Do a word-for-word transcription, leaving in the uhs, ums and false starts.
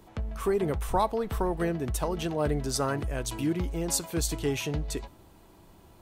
Creating a properly programmed intelligent lighting design adds beauty and sophistication to